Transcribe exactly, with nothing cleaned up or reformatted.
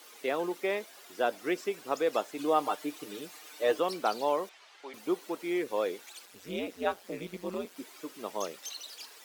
তেওঁলোকে যাদৃচ্ছিকভাৱে বাছি লোৱা মাটিখিনি এজন ডাঙৰ উদ্যোগপতিৰ হয়, যিয়ে ইয়াক এৰি দিবলৈ ইচ্ছুক নহয়।